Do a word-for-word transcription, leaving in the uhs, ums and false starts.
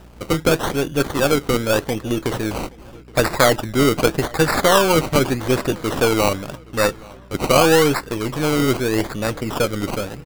I think that's the, that's the other thing that I think Lucas is, has tried to do, but because Star Wars has existed for so long now, right? Like Star Wars originally was released in nineteen seventy-seven,